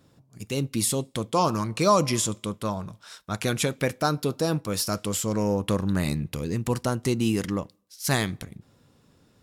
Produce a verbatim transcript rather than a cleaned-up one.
ai tempi sottotono, anche oggi sottotono, ma che cioè, per tanto tempo è stato solo tormento, ed è importante dirlo sempre.